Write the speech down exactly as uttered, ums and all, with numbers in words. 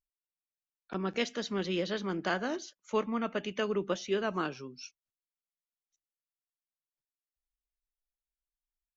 Amb aquestes masies esmentades, forma una petita agrupació de masos.